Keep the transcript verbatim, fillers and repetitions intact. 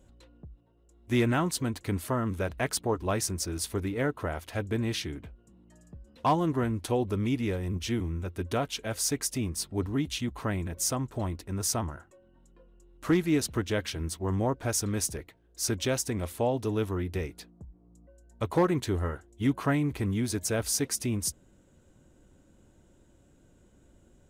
The announcement confirmed that export licenses for the aircraft had been issued. Ollongren told the media in June that the Dutch F sixteens would reach Ukraine at some point in the summer. Previous projections were more pessimistic, suggesting a fall delivery date. According to her, Ukraine can use its F sixteens